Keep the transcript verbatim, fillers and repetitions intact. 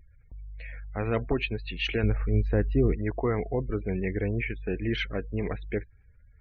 Озабоченность членов инициативы никоим образом не ограничивается лишь одним аспектом.